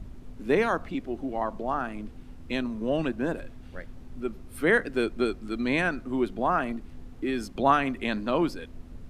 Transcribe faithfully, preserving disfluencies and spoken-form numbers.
They are people who are blind and won't admit it. Right. The, fair, the, the, the man who is blind is blind and knows it.